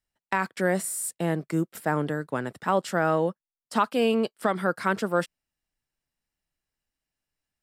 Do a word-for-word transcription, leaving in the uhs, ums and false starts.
actress and Goop founder Gwyneth Paltrow talking from her controversial